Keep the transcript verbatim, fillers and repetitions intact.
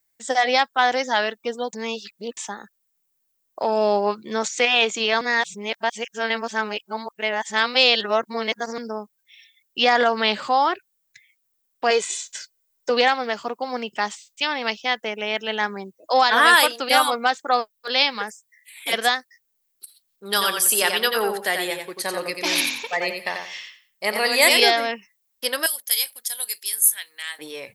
Estaría padre saber qué es lo que me piensa. O no sé, si una nepas que solemos a como prebasame el bor monedas mundo. Y a lo mejor, pues, tuviéramos mejor comunicación, imagínate leerle la mente. O a lo Ay, mejor tuviéramos no. más problemas, ¿verdad? No, no, sí, a mí no me gustaría escuchar lo que piensa tu pareja. En realidad, que, que no me gustaría escuchar lo que piensa nadie.